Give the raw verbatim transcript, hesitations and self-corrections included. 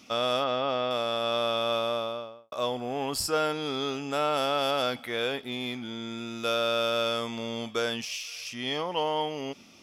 أرسلناك إلا مبشرا